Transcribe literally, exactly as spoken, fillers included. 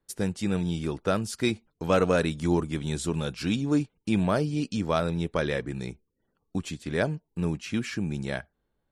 Константиновне Елтанской, Варваре Георгиевне Зурнаджиевой и Майе Ивановне Полябиной, учителям, научившим меня.